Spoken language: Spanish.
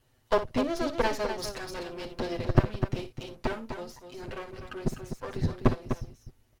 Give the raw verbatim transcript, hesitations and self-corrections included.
Obtiene sus presas buscando alimento directamente en troncos y en ramas gruesas horizontales.